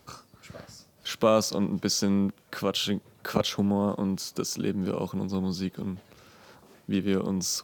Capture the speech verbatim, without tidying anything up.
Spaß. Spaß und ein bisschen Quatsch, Quatschhumor und das leben wir auch in unserer Musik und wie wir uns